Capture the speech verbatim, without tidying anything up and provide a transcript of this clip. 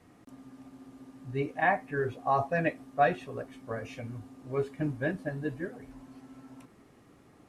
The actor's authentic facial expression was convincing the jury.